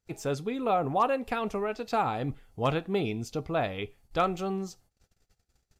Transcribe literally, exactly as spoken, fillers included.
It's as we learn one encounter at a time what it means to play Dungeons